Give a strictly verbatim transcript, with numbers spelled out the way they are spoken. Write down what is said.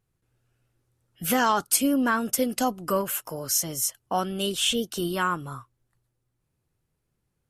There are two mountaintop golf courses on Nishiki-yama.